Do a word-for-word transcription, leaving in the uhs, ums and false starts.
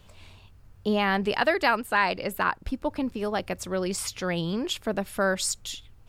And the other downside is that people can feel like it's really strange for the first